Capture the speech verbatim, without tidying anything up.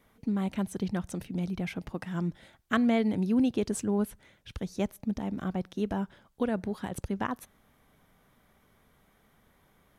Mai kannst du dich noch zum Female Leadership Programm anmelden. Im Juni geht es los. Sprich jetzt mit deinem Arbeitgeber oder buche als Privat.